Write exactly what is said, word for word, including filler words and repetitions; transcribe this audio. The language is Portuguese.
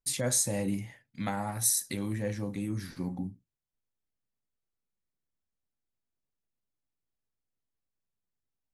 assisti a série, mas eu já joguei o jogo.